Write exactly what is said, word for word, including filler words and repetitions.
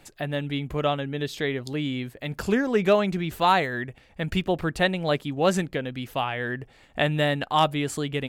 and then being put on administrative leave and clearly going to be fired and people pretending like he wasn't going to be fired and then obviously getting